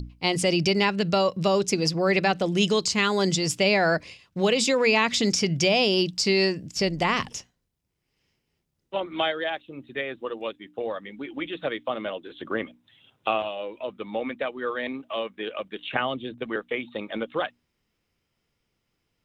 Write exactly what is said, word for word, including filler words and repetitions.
and said he didn't have the bo- votes. He was worried about the legal challenges there. What is your reaction today to to that? Well, my reaction today is what it was before. I mean, we, we just have a fundamental disagreement uh, of the moment that we are in, of the of the challenges that we are facing, and the threat.